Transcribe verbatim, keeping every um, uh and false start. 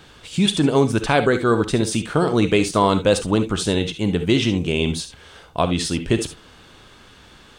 Houston owns the tiebreaker over Tennessee currently based on best win percentage in division games. Obviously, Pittsburgh